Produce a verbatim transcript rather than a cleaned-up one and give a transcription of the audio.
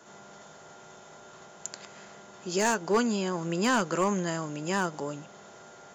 я агония у меня огромная у меня огонь